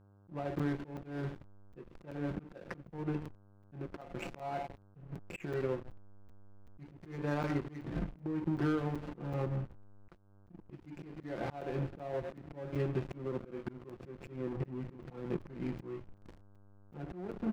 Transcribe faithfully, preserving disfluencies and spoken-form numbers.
library folder, et cetera. Put that component in the proper spot, and make sure it'll, you can figure that out, you big boys and girls. Um, if you can't figure out how to install a free plugin, just do a little bit of Google searching and, and you can find it pretty easily. Uh, so what's some